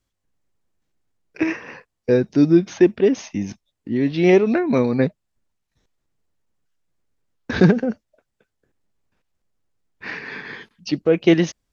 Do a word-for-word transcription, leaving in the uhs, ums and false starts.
É tudo que você precisa. E o dinheiro na mão, né? Tipo aqueles